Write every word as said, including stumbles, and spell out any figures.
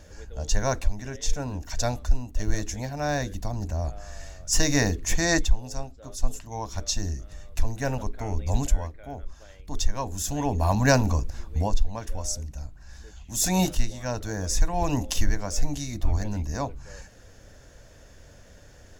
제가 경기를 치른 가장 큰 대회 중에 하나이기도 합니다. 세계 최정상급 선수들과 같이 경기하는 것도 너무 좋았고 또 제가 우승으로 마무리한 것 뭐 정말 좋았습니다. 우승이 계기가 돼 새로운 기회가 생기기도 했는데요.